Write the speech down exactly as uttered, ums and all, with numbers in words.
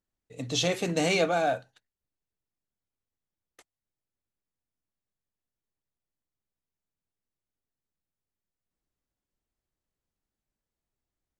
انت شايف ان هي بقى.